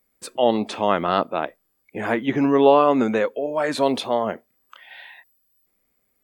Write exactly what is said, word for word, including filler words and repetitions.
on time, aren't they? You know, you can rely on them. They're always on time.